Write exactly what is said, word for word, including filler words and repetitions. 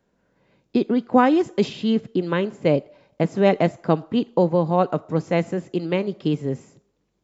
it requires a shift in mindset as well as complete overhaul of processes in many cases